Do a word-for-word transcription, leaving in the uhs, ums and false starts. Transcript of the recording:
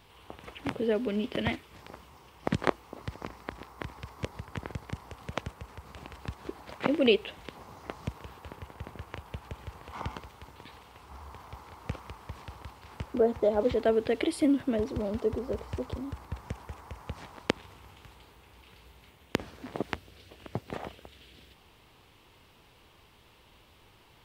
Uma coisa bonita, né? Bem bonito. O beterraba já tava até crescendo, mas vamos ter que usar isso aqui, né?